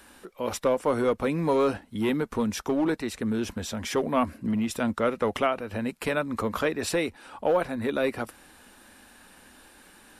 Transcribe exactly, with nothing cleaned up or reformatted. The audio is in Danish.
Og stoffer hører på ingen måde hjemme på en skole. Det skal mødes med sanktioner. Ministeren gør det dog klart, at han ikke kender den konkrete sag, og at han heller ikke har